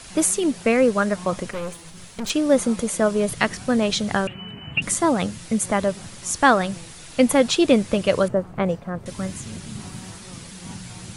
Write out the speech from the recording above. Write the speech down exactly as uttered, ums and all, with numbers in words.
This seemed very wonderful to Grace, and she listened to Sylvia's explanation of excelling instead of spelling, and said she didn't think it was of any consequence.